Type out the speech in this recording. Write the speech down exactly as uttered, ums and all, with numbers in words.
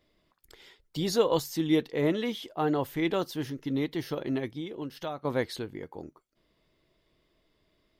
Diese oszilliert ähnlich einer Feder zwischen kinetischer Energie und starker Wechselwirkung.